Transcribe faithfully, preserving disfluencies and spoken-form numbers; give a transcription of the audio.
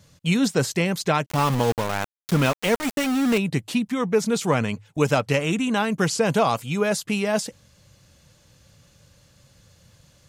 Use the Stamps dot com mobile app to mail everything you need to keep your business running with up to eighty-nine percent off U S P S